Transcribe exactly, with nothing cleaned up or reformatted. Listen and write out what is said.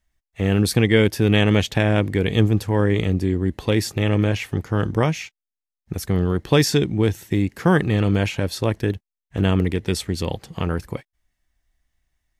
And I'm just going to go to the NanoMesh tab, go to Inventory, and do Replace NanoMesh from Current Brush. That's going to replace it with the current NanoMesh I've selected, and now I'm going to get this result on Earthquake.